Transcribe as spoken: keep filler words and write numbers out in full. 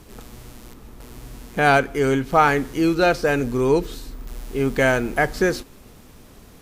Here you will find users and groups. You can access